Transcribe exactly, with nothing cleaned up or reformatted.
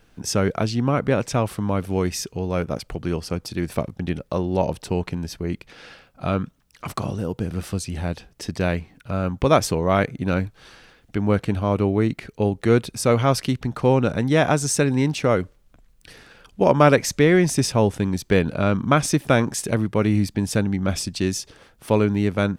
So as you might be able to tell from my voice, although that's probably also to do with the fact I've been doing a lot of talking this week, um, I've got a little bit of a fuzzy head today, um, but that's all right, you know, been working hard all week, all good. So housekeeping corner, and yeah, as I said in the intro, what a mad experience this whole thing has been. Um, massive thanks to everybody who's been sending me messages following the event.